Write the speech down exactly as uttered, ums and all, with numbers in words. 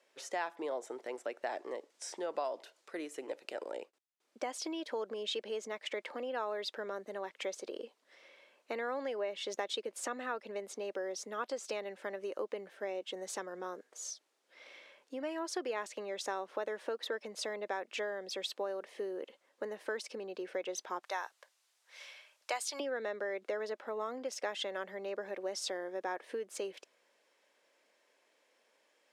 staff meals and things like that, and it snowballed pretty significantly. Destiny told me she pays an extra twenty dollars per month in electricity, and her only wish is that she could somehow convince neighbors not to stand in front of the open fridge in the summer months. You may also be asking yourself whether folks were concerned about germs or spoiled food when the first community fridges popped up. Destiny remembered there was a prolonged discussion on her neighborhood listserv about food safety.